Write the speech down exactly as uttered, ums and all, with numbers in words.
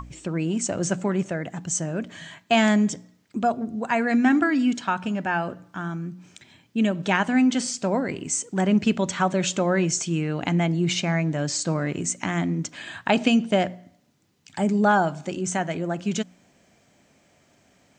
three, so it was the forty-third episode. And but I remember you talking about, um, you know, gathering just stories, letting people tell their stories to you, and then you sharing those stories. And I think that I love that you said that. You're like, you just